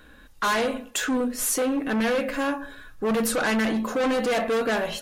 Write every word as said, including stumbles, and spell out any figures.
I, To Sing America wurde zu einer Ikone der Bürgerrechte.